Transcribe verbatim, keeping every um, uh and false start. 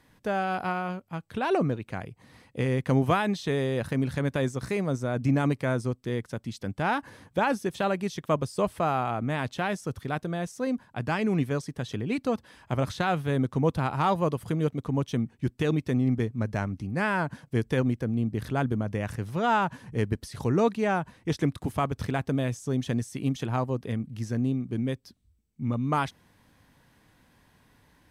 הכלל האמריקאי. כמובן שאחרי מלחמת האזרחים, אז הדינמיקה הזאת קצת השתנתה, ואז אפשר להגיד שכבר בסוף המאה ה-תשע עשרה, תחילת המאה ה-עשרים, עדיין אוניברסיטה של אליטות, אבל עכשיו מקומות ההרווארד הופכים להיות מקומות שהם יותר מתעניינים במדע המדינה, ויותר מתעניינים בכלל במדעי החברה, בפסיכולוגיה. יש להם תקופה בתחילת המאה ה-עשרים שהנשיאים של הרווארד הם גזענים באמת ממש